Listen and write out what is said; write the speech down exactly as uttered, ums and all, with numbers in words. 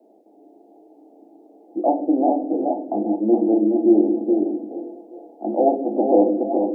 He often left us on his midway series, and also the book